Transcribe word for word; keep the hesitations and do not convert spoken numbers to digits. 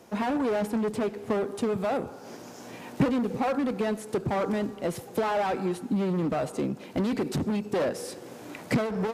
How do we ask them to take for, to a vote? Pitting department against department is flat out union busting. And you could tweet this. Code